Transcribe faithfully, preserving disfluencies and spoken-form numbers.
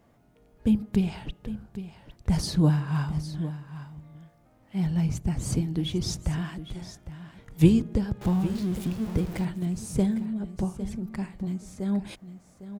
bem perto, bem perto da sua alma. Da sua alma. Ela está sendo gestada, vida após vida, encarnação após encarnação.